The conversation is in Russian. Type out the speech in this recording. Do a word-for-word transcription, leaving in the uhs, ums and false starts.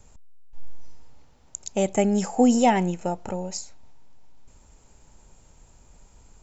это нихуя не вопрос